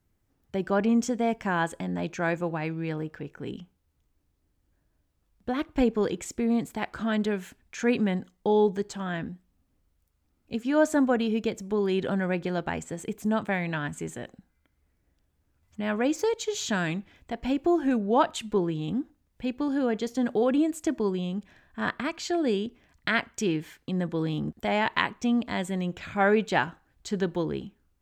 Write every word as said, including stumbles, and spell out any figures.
They got into their cars and they drove away really quickly. Black people experience that kind of treatment all the time. If you're somebody who gets bullied on a regular basis, it's not very nice, is it? Now, research has shown that people who watch bullying, people who are just an audience to bullying, are actually active in the bullying. They are acting as an encourager to the bully.